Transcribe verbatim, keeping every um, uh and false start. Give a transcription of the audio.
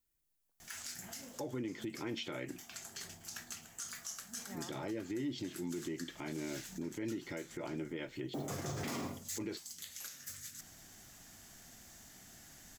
auch in den Krieg einsteigen. Ja. Und daher sehe ich nicht unbedingt eine Notwendigkeit für eine Wehrpflicht. Und es